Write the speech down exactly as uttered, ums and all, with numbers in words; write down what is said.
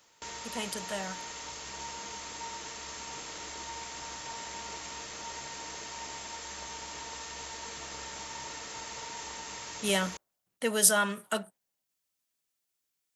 he painted there. Yeah, there was um a